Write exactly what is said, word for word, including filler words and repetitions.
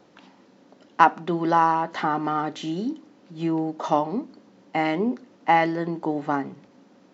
Abdullah Tarmugi EU Kong and Elangovan